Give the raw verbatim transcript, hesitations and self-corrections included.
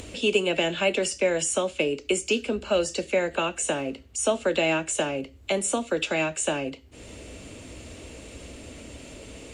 Heating of anhydrous ferrous sulfate is decomposed to ferric oxide, sulfur dioxide, and sulfur trioxide.